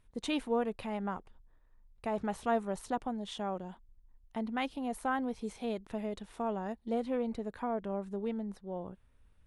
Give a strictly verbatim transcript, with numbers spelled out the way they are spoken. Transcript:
The chief warder came up, gave Maslova a slap on the shoulder, and making a sign with his head for her to follow, led her into the corridor of the women's ward.